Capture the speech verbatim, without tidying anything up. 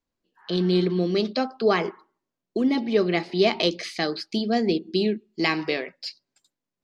En el momento actual, una biografía exhaustiva de Pierre Lambert.